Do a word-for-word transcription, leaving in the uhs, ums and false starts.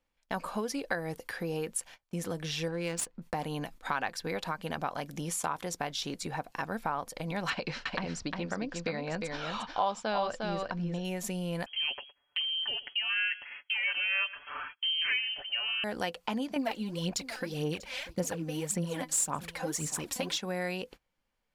Now, Cozy Earth creates these luxurious bedding products. We are talking about like the softest bed sheets you have ever felt in your life. I am speaking, I am from, speaking experience. from experience. Also, also these amazing... like anything that you need to create this amazing, soft, cozy sleep sanctuary.